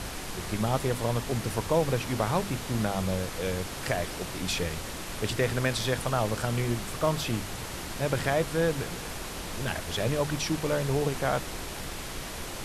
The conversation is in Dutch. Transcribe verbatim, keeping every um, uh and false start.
het klimaat weer verandert, om te voorkomen dat je überhaupt die toename uh, krijgt op de I C. Dat je tegen de mensen zegt van nou, we gaan nu vakantie, hè, begrijpen we. Nou, we zijn nu ook iets soepeler in de horeca.